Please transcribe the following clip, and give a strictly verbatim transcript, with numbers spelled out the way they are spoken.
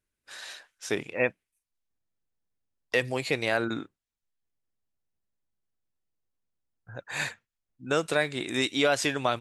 Sí, es, es muy genial. No, tranqui, i- iba a decir más.